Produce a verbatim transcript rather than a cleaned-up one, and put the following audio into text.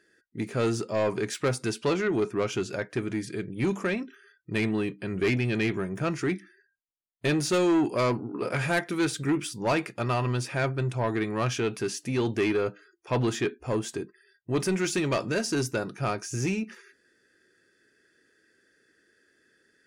because of expressed displeasure with Russia's activities in Ukraine, namely invading a neighboring country. And so uh, hacktivist groups like Anonymous have been targeting Russia to steal data, publish it, post it. What's interesting about this is that Cox Z